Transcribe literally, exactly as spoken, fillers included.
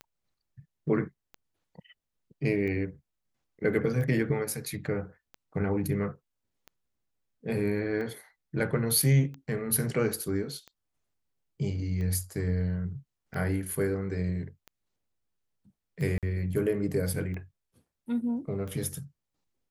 Por, eh, lo que pasa es que yo con esa chica, con la última, eh, la conocí en un centro de estudios y este, ahí fue donde eh, yo le invité a salir Ujú. a una fiesta.